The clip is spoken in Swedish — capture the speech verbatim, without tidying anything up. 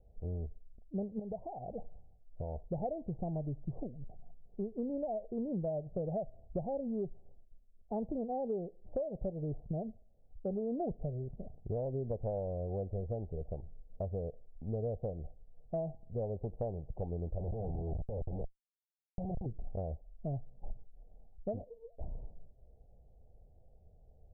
Mm. Men, men det här, ja. det här är inte samma diskussion. I, i, min, I min värld så är det här, det här är ju, antingen är det för terrorismen eller emot terrorismen. Jag vill bara ta World Trade Center liksom. Alltså, när det föll. Ja. Det har väl fortfarande inte kommit in en panel i USA. Ja. Ja. Men,